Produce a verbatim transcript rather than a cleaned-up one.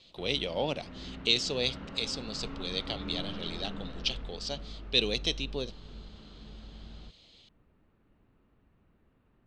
cuello. Ahora, eso es, eso no se puede cambiar en realidad con muchas cosas, pero este tipo de